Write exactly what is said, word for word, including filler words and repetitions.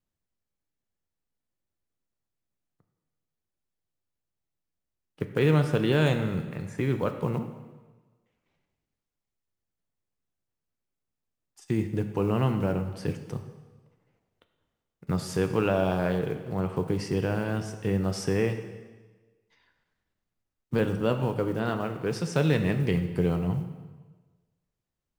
Que Spider-Man salía en, en Civil War, po, ¿no? Sí, después lo nombraron, ¿cierto? No sé, por la, eh, como el juego que hicieras, eh, no sé, ¿verdad? Como Capitana Marvel, pero eso sale en Endgame, creo, ¿no?